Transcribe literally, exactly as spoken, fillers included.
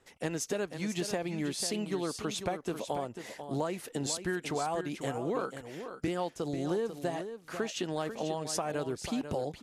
And instead of and you instead just having you your just singular, your singular perspective, perspective on life and life spirituality and, spirituality and, work, and work, being able to being live able to that live Christian that life Christian alongside, life other, alongside people, other